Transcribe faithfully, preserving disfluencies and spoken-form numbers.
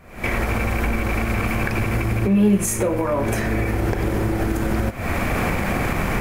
needs the world.